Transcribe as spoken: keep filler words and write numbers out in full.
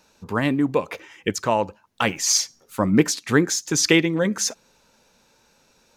brand new book. It's called Ice, From Mixed Drinks to Skating Rinks.